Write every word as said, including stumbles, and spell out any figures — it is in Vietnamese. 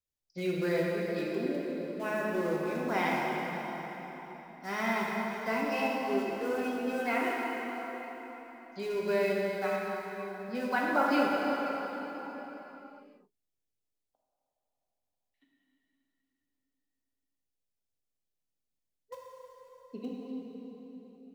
Chiều về buổi chiều hoa vừa héo vàng, à trán em cười tươi như nắng. Chiều về bằng như bánh bao nhiêu?